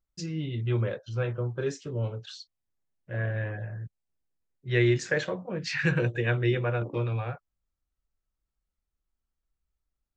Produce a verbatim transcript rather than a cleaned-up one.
mil metros, né? Então, três quilômetros. E aí eles fecham a ponte. Tem a meia maratona lá.